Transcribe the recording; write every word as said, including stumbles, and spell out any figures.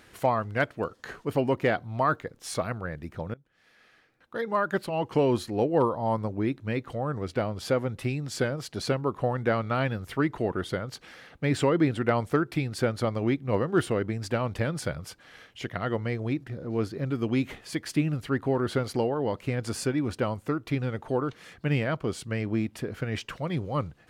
Farm Network with a look at markets. I'm Randy Koenen. Grain markets all closed lower on the week. May corn was down seventeen cents. December corn down nine and three quarter cents. May soybeans were down thirteen cents on the week. November soybeans down ten cents. Chicago May wheat was end of the week sixteen and three quarter cents lower, while Kansas City was down thirteen and a quarter. Minneapolis May wheat finished twenty-one